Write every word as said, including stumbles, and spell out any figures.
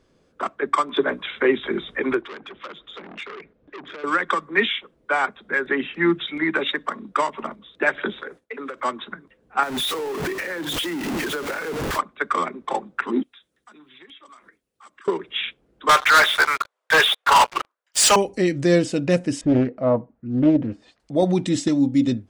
that the continent faces in the twenty-first century. It's a recognition that there's a huge leadership and governance deficit in the continent. And so the E S G is a very practical and concrete and visionary approach to addressing this problem. So if there's a deficit of leaders, what would you say would be the